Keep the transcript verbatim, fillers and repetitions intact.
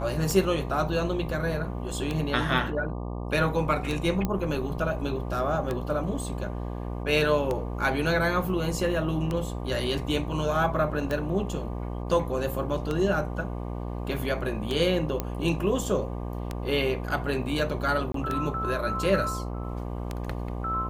Es decir, no, yo estaba estudiando mi carrera, yo soy ingeniero Ajá. industrial, pero compartí el tiempo porque me gusta la, me gustaba, me gusta la música. Pero había una gran afluencia de alumnos y ahí el tiempo no daba para aprender mucho. Tocó de forma autodidacta, que fui aprendiendo, incluso eh, aprendí a tocar algún ritmo de rancheras.